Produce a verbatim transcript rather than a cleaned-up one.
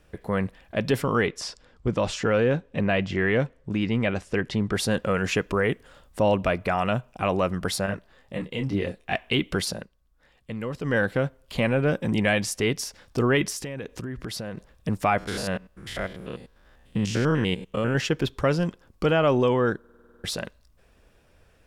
Bitcoin at different rates, with Australia and Nigeria leading at a thirteen percent ownership rate, followed by Ghana at eleven percent and India at eight percent. In North America, Canada, and the United States, the rates stand at three percent and five percent respectively. In Germany, ownership is present, but at a lower percent.